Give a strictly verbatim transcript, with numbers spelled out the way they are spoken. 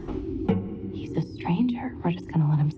He's a stranger. We're just gonna let him